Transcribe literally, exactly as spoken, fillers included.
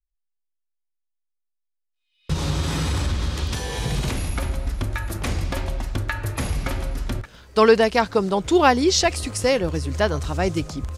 Dans le Dakar comme dans tout rallye, chaque succès est le résultat d'un travail d'équipe.